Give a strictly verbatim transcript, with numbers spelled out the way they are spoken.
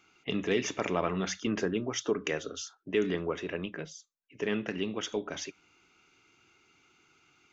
Entre ells parlaven unes quinze llengües turqueses, deu llengües iràniques i trenta llengües caucàsiques.